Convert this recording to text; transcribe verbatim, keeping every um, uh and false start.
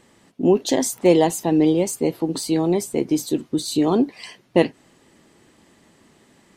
Muchas de las familias de funciones de distribución pertenecen a la clase de funciones.